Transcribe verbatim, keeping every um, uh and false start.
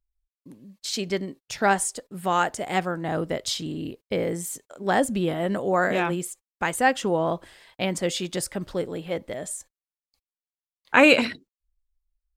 she didn't trust Vought to ever know that she is lesbian or yeah. at least bisexual. And so she just completely hid this. I,